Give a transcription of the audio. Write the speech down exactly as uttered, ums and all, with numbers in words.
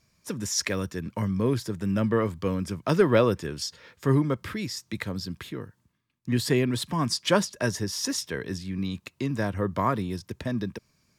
of the skeleton or most of the number of bones of other relatives for whom a priest becomes impure. You say in response, just as his sister is unique in that her body is dependent